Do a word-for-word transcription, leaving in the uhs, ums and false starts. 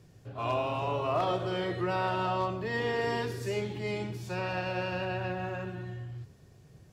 All other ground is sinking sand.